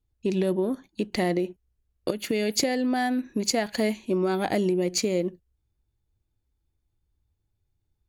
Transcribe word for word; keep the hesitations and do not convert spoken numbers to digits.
i lobo i tadi. Ocweyo cal man ni cakke i mwaka alip acel.